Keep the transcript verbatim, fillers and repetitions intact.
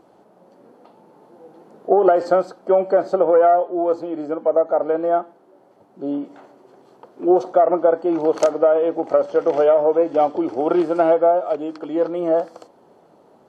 ਉਹ ਲਾਇਸੈਂਸ क्यों कैंसल होया वो असीं रीजन पता कर लैंदे आ भी उस कारण करके ही हो सकता है कोई फ्रस्ट्रेट होया होवे जां कोई होर रीजन हैगा, अजे क्लीयर नहीं है।